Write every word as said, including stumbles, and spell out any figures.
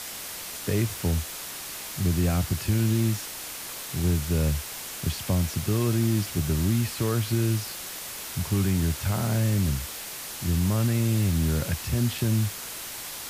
faithful with the opportunities, with the responsibilities, with the resources, including your time and your money and your attention.